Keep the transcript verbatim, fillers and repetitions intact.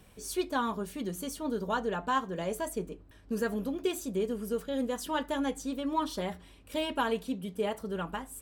suite à un refus de cession de droits de la part de la S A C D. Nous avons donc décidé de vous offrir une version alternative et moins chère, créée par l'équipe du Théâtre de l'Impasse,